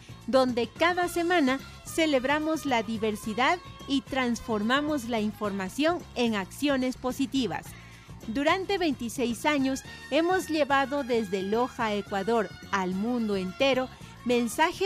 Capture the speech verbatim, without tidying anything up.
donde cada semana celebramos la diversidad y transformamos la información en acciones positivas. Durante veintiséis años hemos llevado desde Loja, Ecuador, al mundo entero mensajes